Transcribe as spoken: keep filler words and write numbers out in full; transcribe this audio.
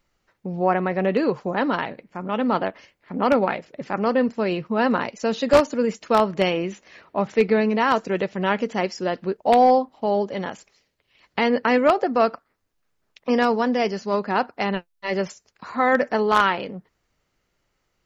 What am I going to do? Who am I? If I'm not a mother, if I'm not a wife, if I'm not an employee, who am I? So she goes through these twelve days of figuring it out through different archetypes so that we all hold in us. And I wrote the book, you know, one day I just woke up and I just heard a line